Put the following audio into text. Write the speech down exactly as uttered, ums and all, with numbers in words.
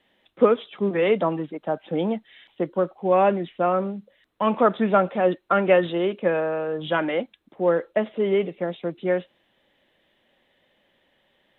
peuvent se trouver dans des états de swing. C'est pourquoi nous sommes encore plus enca- engagés que jamais pour essayer de faire sortir